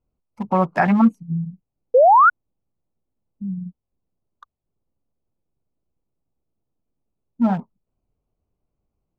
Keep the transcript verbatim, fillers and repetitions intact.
ところってありますよね。うん。はい。